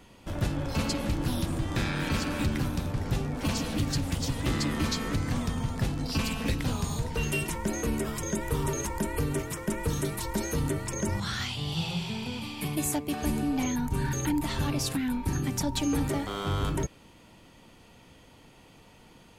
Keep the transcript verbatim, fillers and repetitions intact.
Up your button now, I'm the hardest round. I told your mother.